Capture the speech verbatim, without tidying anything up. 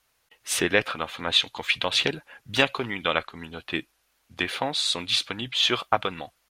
Ces lettres d'information confidentielles, bien connues dans la communauté défense, sont disponibles sur abonnement.